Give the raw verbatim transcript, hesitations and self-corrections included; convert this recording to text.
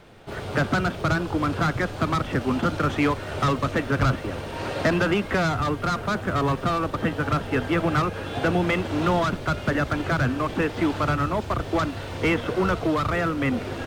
que estan esperant començar aquesta marxa de concentració al Passeig de Gràcia. Hem de dir que el tràfic a l'alçada de Passeig de Gràcia Diagonal de moment no ha estat tallat encara. No sé si ho faran o no, per quan és una cua realment